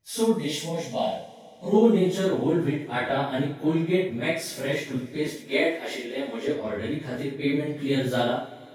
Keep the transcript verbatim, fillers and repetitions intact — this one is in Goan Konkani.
So dishwash bar, pro nature whole wheat आटा आनी Colgate max fresh toothpaste get आशिल्ले म्हजे ऑर्डरी खातीर पेमेंट क्लियर जाला?